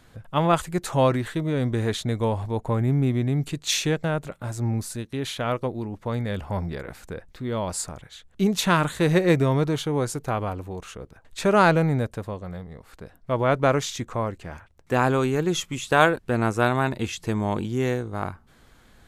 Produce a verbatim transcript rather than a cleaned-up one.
اما وقتی که تاریخی بیایم بهش نگاه بکنیم میبینیم که چقدر از موسیقی شرق اروپا این الهام گرفته توی آثارش. این چرخه ادامه داشته باعث تبلور شده. چرا الان این اتفاق نمیفته و باید براش چی کار کرد؟ دلایلش بیشتر به نظر من اجتماعیه و